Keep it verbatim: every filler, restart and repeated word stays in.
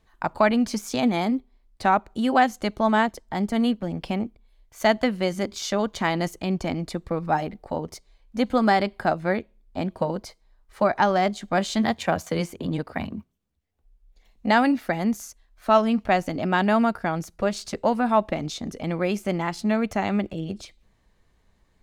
According to C N N, top U S diplomat Antony Blinken said the visit showed China's intent to provide, quote, diplomatic cover, end quote, for alleged Russian atrocities in Ukraine. Now in France, following President Emmanuel Macron's push to overhaul pensions and raise the national retirement age,